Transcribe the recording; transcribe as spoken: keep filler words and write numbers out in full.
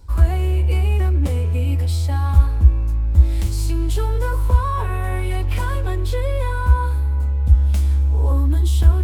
回忆的每一个夏，心中的花儿也开满枝桠，我们手